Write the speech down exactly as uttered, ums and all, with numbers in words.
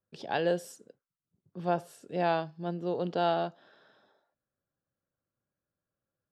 Ich alles, was, ja, man so unter